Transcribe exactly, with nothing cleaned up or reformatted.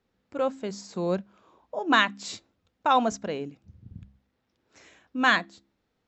professor, o Mate. Palmas para ele. Mate,